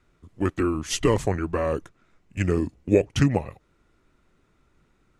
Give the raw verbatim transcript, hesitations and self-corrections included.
with their stuff on your back, you know, walk two miles.